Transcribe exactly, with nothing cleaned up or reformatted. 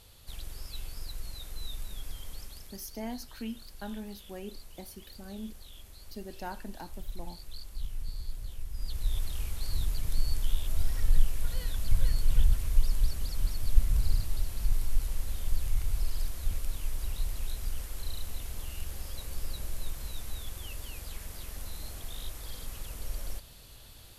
The stairs creaked under his weight as he climbed to the darkened upper floor.